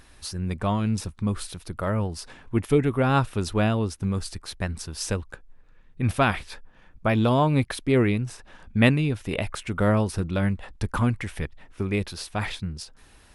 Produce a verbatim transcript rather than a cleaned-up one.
in the gowns of most of the girls would photograph as well as the most expensive silk. In fact, by long experience, many of the extra girls had learned to counterfeit the latest fashions.